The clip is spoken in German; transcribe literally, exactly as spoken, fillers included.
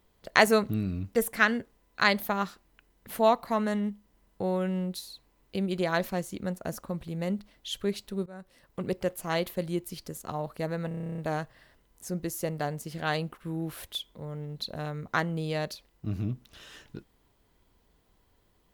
Also hm. das kann einfach vorkommen und im Idealfall sieht man es als Kompliment, spricht drüber und mit der Zeit verliert sich das auch, ja, wenn man da so ein bisschen dann sich reingroovt und ähm, annähert. Mhm.